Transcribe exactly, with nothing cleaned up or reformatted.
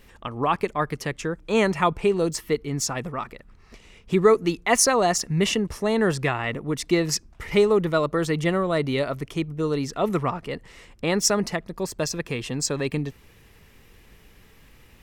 on rocket architecture and how payloads fit inside the rocket. He wrote the S L S Mission Planner's Guide, which gives payload developers a general idea of the capabilities of the rocket and some technical specifications so they can... De-